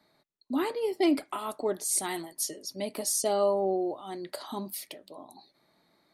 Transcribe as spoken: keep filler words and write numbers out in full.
Why do you think awkward silences make us so uncomfortable?